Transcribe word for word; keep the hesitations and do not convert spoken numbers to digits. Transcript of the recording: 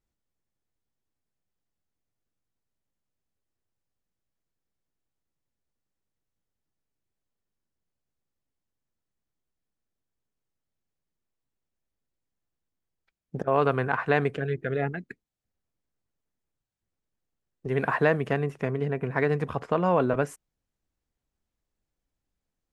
ده اه ده من احلامك يعني تعمليها هناك؟ دي من احلامك يعني انت تعملي هناك، من الحاجات انت مخططه لها ولا بس؟